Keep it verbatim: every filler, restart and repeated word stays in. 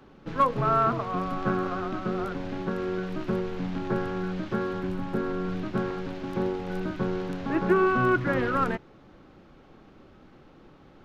broke my heart. The two train running.